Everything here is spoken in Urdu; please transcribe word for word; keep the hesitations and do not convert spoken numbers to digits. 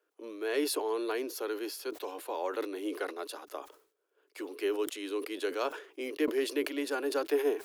میں اس آن لائن سروس سے تحفہ آرڈر نہیں کرنا چاہتا کیونکہ وہ چیزوں کی جگہ اینٹیں بھیجنے کے لیے جانے جاتے ہیں۔